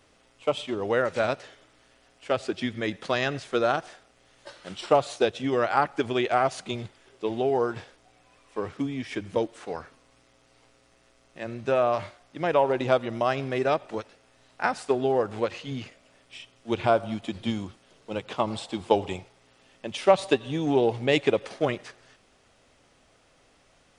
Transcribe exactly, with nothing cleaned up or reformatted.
Trust you're aware of that. Trust that you've made plans for that. And trust that you are actively asking the Lord for who you should vote for. And uh, you might already have your mind made up, but ask the Lord what He sh- would have you to do when it comes to voting. And trust that you will make it a point